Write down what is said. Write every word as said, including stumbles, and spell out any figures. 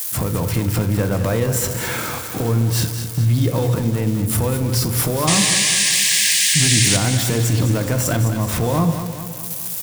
Folge auf jeden Fall wieder dabei ist. Und wie auch in den Folgen zuvor, würde ich sagen, stellt sich unser Gast einfach mal vor.